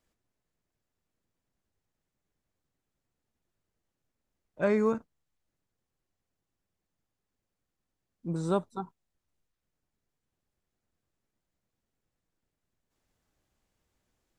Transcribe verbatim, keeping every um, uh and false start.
ايوه بالظبط صح.